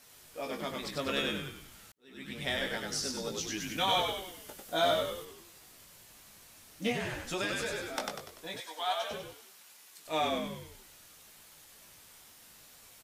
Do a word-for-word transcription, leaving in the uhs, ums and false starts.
other companies coming in and really wreaking havoc on the cymbal industry. No! Uh, yeah, so that's it. Uh, thanks for watching. Um,